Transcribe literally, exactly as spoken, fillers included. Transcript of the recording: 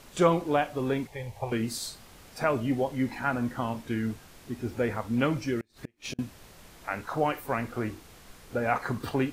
Don't let the LinkedIn police tell you what you can and can't do, because they have no jurisdiction, and quite frankly, they are completely